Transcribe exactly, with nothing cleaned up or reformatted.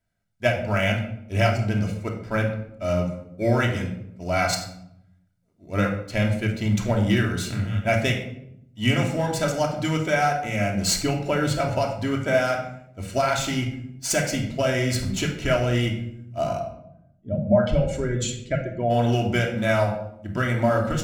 that brand. It hasn't been the footprint of Oregon the last, whatever, ten, fifteen, twenty years. Mm-hmm. And I think uniforms has a lot to do with that, and the skill players have a lot to do with that. The flashy, sexy plays from Chip Kelly, uh, you know, Markel Fridge kept it going a little bit, and now you bring in Mario Cristobal.